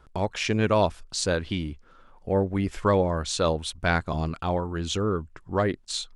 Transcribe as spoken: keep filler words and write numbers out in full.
"Auction it off," said he, "or we throw ourselves back on our reserved rights."